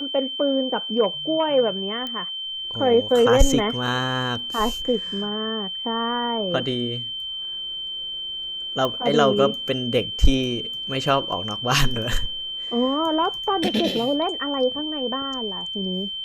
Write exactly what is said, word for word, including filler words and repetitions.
มันเป็นปืนกับหยวกกล้วยแบบเนี้ยค่ะ โอ้เคยเคยคลาสเล่นสิไหมกมากคลาสสิกมากใช่พอดี เราพอไอเราดีก็เป็นเด็กที่ไม่ชอบออกนอกบ้านด้วย อ๋อแล้วตอนเด็กๆเราเล่นอะไรข้างในบ้านล่ะทีนี้